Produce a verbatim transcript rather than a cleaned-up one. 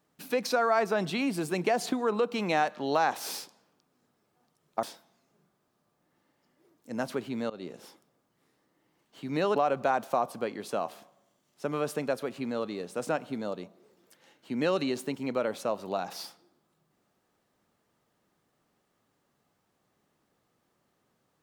fix our eyes on Jesus, then guess who we're looking at less? Us. And that's what humility is. Humility, a lot of bad thoughts about yourself. Some of us think that's what humility is. That's not humility. Humility is thinking about ourselves less.